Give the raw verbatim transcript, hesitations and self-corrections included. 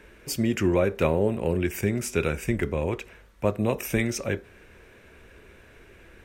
It's me to write down only things that I think about, but not things I